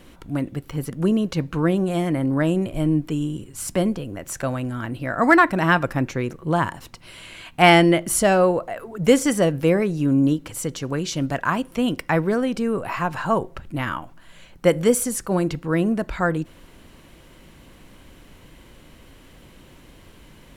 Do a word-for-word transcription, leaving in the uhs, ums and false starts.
When, with his, we need to bring in and rein in the spending that's going on here, or we're not going to have a country left. And so this is a very unique situation, but I think, I really do have hope now that this is going to bring the party